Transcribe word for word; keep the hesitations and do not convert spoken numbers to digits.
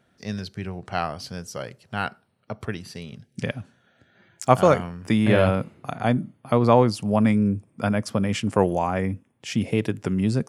in this beautiful palace, and it's like not a pretty scene. Yeah. I feel um, like the yeah. uh, I I was always wanting an explanation for why she hated the music